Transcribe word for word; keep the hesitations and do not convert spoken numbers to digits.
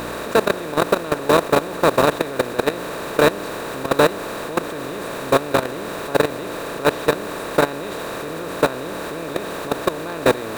ದೇಶದಲ್ಲಿ ಮಾತನಾಡುವ ಪ್ರಮುಖ ಭಾಷೆಗಳೆಂದರೆ French, malai, Portuguese, Bengali, Arabic, Russian, Spanish, Hindustani, English ಮತ್ತು ಮ್ಯಾಂಡರಿನ್.